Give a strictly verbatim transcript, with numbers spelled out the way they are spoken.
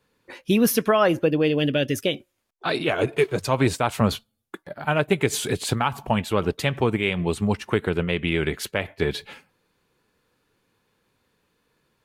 he was surprised by the way they went about this game. Uh, yeah, it, it's obvious that from us. And I think it's it's to Matt's point as well. The tempo of the game was much quicker than maybe you'd expected.